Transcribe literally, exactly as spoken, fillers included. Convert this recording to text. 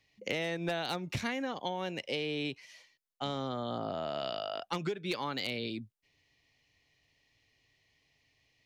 and uh, I'm kind of on a. Uh, I'm going to be on a